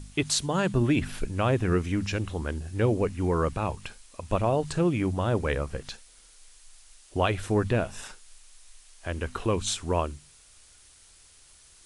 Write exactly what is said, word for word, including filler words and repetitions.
It's my belief neither of you gentlemen know what you are about, but I'll tell you my way of it. Life or death, and a close run.